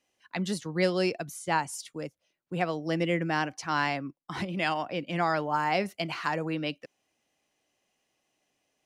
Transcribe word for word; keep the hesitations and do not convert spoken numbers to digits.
I'm just really obsessed with, we have a limited amount of time, you know, in, in our lives, and how do we make the